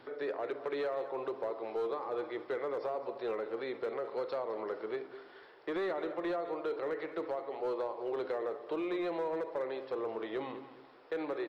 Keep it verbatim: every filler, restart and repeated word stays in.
அடிப்படையாக கொண்டு பார்க்கும்போது தான் அதுக்கு இப்போ என்ன தசாபுத்தி நடக்குது, இப்போ என்ன கோச்சாரம் நடக்குது, இதை அடிப்படையாக கொண்டு கணக்கிட்டு பார்க்கும்போது தான் உங்களுக்கான துல்லியமான பலனை சொல்ல முடியும் என்பதை